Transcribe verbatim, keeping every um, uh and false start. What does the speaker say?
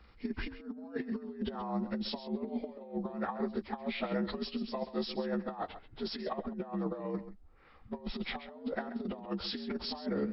He peered more eagerly down and saw little Hoyle run out of the cowshed and twist himself this way and that to see up and down the road. Both the child and the dog seemed excited.